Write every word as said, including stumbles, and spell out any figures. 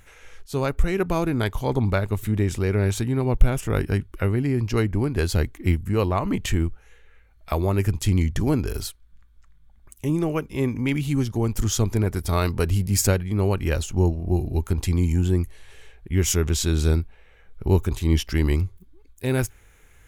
So I prayed about it, and I called him back a few days later, and I said, you know what, Pastor, I, I, I really enjoy doing this. Like, if you allow me to, I want to continue doing this. And you know what? And maybe he was going through something at the time, but he decided, you know what? Yes, we'll we'll, we'll continue using your services, and we'll continue streaming. And as